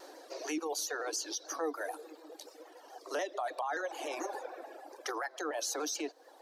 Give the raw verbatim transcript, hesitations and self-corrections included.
Legal Services Program, led by Byron Hing, Director and Associate